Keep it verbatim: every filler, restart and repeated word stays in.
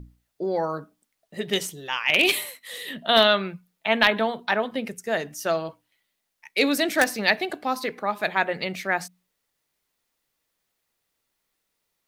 or this lie. um, and I don't, I don't think it's good. So it was interesting. I think Apostate Prophet had an interest